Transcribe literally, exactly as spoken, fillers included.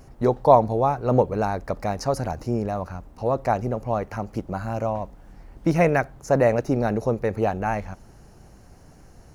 ยกกองเพราะว่าเราหมดเวลากับการเช่าสถานที่แล้วครับเพราะว่าการที่น้องพลอยทำผิดมาห้ารอบพี่ให้นักแสดงและทีมงานทุกคนเป็นพยานได้ครับ